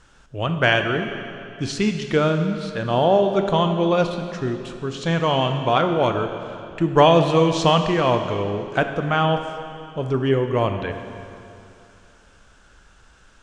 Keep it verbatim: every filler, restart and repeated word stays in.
One battery, the siege guns, and all the convalescent troops were sent on by water to Brazo Santiago at the mouth of the Rio Grande.